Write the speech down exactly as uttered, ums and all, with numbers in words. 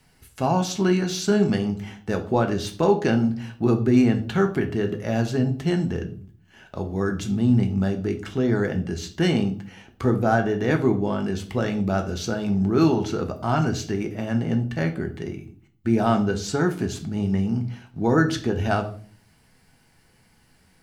falsely assuming that what is spoken will be interpreted as intended. A word's meaning may be clear and distinct, provided everyone is playing by the same rules of honesty and integrity. Beyond the surface meaning, words could have